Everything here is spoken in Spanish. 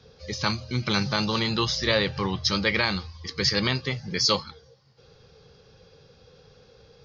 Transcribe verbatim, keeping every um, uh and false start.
están implantando una industria de producción de grano, especialmente de soja.